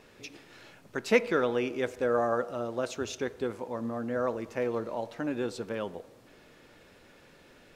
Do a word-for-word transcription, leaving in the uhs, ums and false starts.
particularly if there are uh, less restrictive or more narrowly tailored alternatives available.